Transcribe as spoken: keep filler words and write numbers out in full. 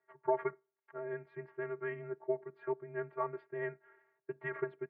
for profit, and since then have been the corporates helping them to understand the difference between